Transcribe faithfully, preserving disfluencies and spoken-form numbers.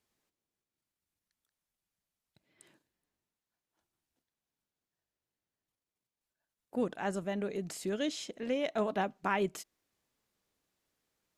Gut, also wenn du in Zürich le oder bei